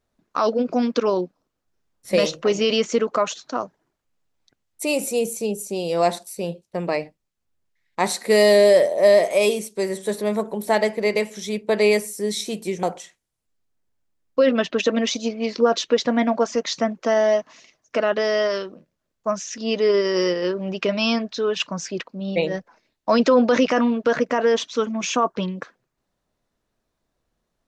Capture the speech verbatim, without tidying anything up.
algum controle, mas Sim, depois iria ser o caos total. sim, sim, sim, sim, eu acho que sim, também. Acho que eh, é isso, pois as pessoas também vão começar a querer é fugir para esses sítios novos. Pois, mas depois também nos sítios isolados depois também não consegues tanta, se calhar, eh, conseguir eh, medicamentos, conseguir Sim. comida, ou então barricar, um, barricar as pessoas num shopping.